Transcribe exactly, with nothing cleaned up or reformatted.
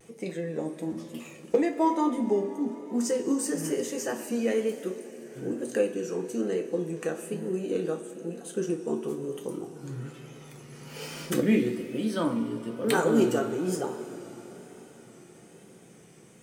C'est que je l'ai entendu. Mais pas entendu beaucoup. Ou c'est, ou c'est, c'est chez sa fille, elle est tout. Oui, parce qu'elle était gentille, on allait prendre du café, oui, et là, oui, parce que je ne l'ai pas entendu autrement. Lui, il était paysan, il était pas là. Ah oui, il était un paysan.